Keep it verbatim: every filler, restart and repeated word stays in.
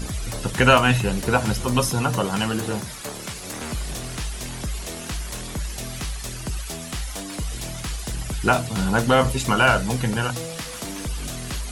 طب كده ماشي، يعني كده هنصطاد بس هناك ولا هنعمل ايه تاني؟ لا هناك بقى مفيش ملاعب ممكن نلعب.